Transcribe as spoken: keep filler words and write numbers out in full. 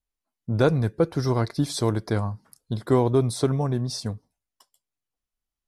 Dan n'est pas toujours actif sur le terrain, il coordonne seulement les missions.